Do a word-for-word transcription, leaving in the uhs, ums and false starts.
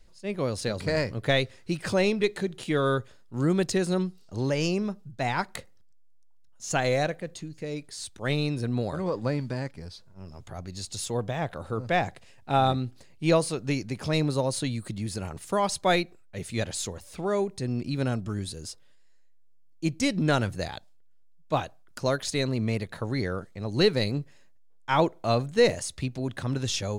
Snake oil salesman. Okay. okay. He claimed it could cure rheumatism, lame back, sciatica, toothache, sprains, and more. I don't know what lame back is. I don't know. Probably just a sore back or hurt huh. back. Um, he also the, the claim was also you could use it on frostbite, if you had a sore throat, and even on bruises. It did none of that. But Clark Stanley made a career and a living out of this. People would come to the show,